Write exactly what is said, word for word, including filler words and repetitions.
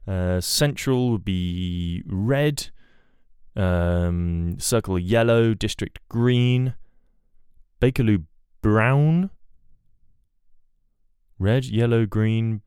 Uh, central would be red. Um, Circle yellow. District green. Bakerloo brown. Red, yellow, green.